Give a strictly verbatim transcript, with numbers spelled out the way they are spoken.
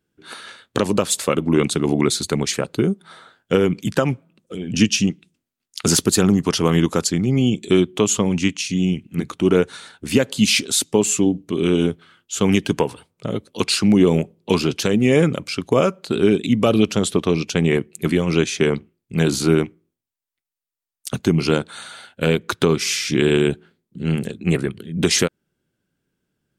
prawodawstwa regulującego w ogóle system oświaty. I tam dzieci ze specjalnymi potrzebami edukacyjnymi to są dzieci, które w jakiś sposób są nietypowe. Tak? Otrzymują orzeczenie na przykład i bardzo często to orzeczenie wiąże się z tym, że ktoś, nie wiem, doświadcza